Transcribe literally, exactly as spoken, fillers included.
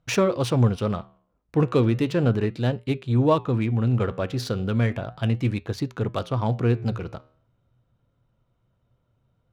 कुशळ असो म्हणचो ना, पूण कवितेच्या नदरेंतल्यान एक युवा कवी म्हणून घडपाची संद मेळटा आनी ती विकसीत करपाचो हांव प्रयत्न करतां.